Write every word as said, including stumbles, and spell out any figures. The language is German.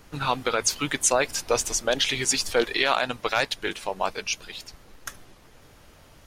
Studien haben bereits früh gezeigt, dass das menschliche Sichtfeld eher einem Breitbildformat entspricht.